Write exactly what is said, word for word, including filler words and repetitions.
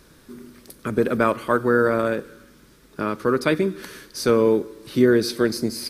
a bit about hardware uh, uh, prototyping. So here is, for instance,